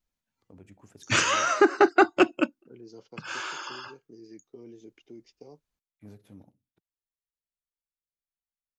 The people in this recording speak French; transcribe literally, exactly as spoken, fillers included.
Ah bah, du coup, faites ce que vous voulez. Les infrastructures, les écoles, les hôpitaux, et cetera. Exactement.